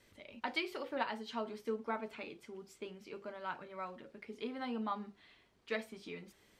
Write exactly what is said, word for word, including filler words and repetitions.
I do sort of feel like as a child you're still gravitated towards things that you're gonna like when you're older, because even though your mum dresses you and